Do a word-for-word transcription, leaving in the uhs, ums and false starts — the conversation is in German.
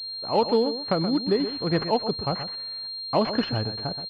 Auto vermutlich, und jetzt aufgepasst, ausgeschaltet hat.